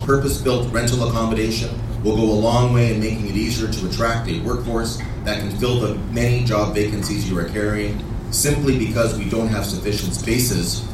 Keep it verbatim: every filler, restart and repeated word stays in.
Purpose-built rental accommodation will go a long way in making it easier to attract a workforce that can fill the many job vacancies you are carrying, simply because we don't have sufficient spaces